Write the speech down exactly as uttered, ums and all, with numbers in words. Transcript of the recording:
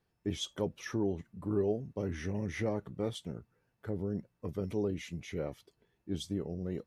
A sculptural grille by Jean-Jacques Besner covering a ventilation shaft is the only